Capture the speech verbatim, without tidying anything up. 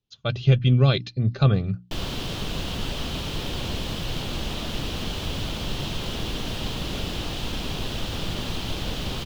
but he had been right in coming.